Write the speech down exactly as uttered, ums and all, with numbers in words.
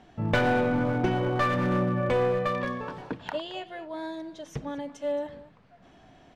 Hey everyone, just wanted to